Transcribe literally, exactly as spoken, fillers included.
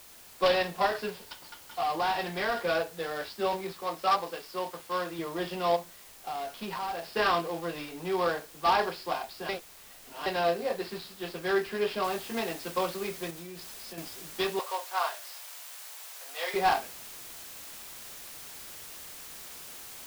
But in parts of uh, Latin America, there are still musical ensembles that still prefer the original uh, Quijada sound over the newer vibra-slap sound. And uh, yeah, this is just a very traditional instrument, and supposedly it's been used since biblical times. And there you have it.